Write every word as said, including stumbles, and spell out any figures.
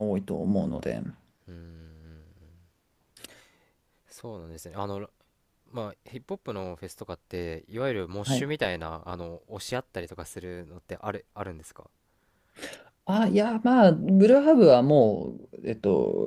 多いと思うので。うーん、そうなんですね。あの、まあ、ヒップホップのフェスとかって、いわゆるモッはい。シュみたいな、あの、押し合ったりとかするのってある、あるんですか？あ、いや、まあ、ブルーハーブはもう、えっと、